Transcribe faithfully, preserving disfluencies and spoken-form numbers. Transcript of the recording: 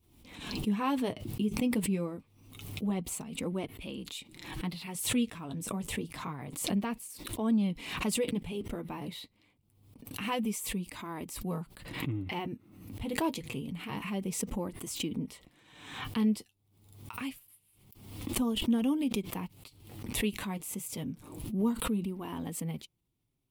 You have a, you think of your website, your web page, and it has three columns or three cards, and that's Áine has written a paper about how these three cards work mm. um, pedagogically and how, how they support the student. And I thought not only did that three card system work really well as an ed-